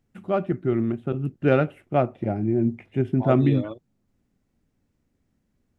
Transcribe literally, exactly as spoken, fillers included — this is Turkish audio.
Squat yapıyorum mesela, zıplayarak squat yani. Yani Türkçesini tam Hadi bil. ya.